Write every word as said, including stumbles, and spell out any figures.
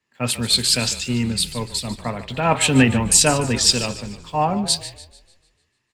Customer success team is focused on product adoption. They don't sell, they sit up in the cogs.